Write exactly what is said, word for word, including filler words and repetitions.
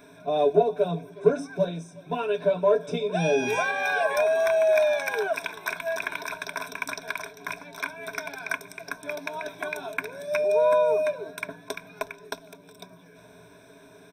Uh, welcome, first place, Monica Martinez.